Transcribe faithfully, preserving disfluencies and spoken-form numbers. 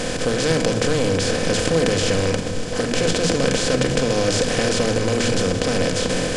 For example, dreams, as Freud has shown, are just as much subject to laws as are the motions of the planets.